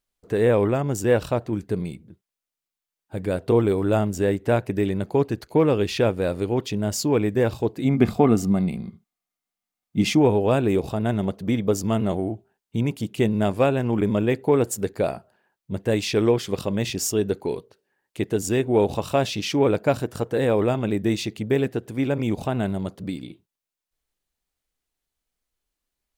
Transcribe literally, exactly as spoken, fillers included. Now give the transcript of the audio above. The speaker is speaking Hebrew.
תאי העולם הזה אחת ולתמיד. הגעתו לעולם זה הייתה כדי לנקות את כל הרשע והעבירות שנעשו על ידי החוטאים בכל הזמנים. ישוע הורה ליוחנן המטביל בזמן ההוא, הנה כי כן נאווה לנו למלא כל הצדקה, מתי שלוש וחמש עשרה דקות. קטע זה הוא ההוכחה שישוע לקח את חטאי העולם על ידי שקיבל את הטבילה מיוחנן המטביל.